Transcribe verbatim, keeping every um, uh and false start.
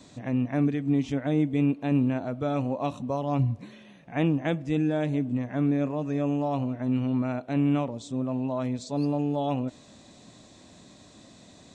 عن عمرو بن شعيب أن أباه أخبره عن عبد الله بن عمرو رضي الله عنهما أن رسول الله صلى الله عليه وسلم